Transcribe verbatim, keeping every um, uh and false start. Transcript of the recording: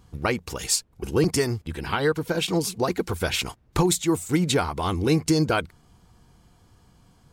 right place. With LinkedIn, you can hire professionals like a professional. Post your free job on linkedin dot com.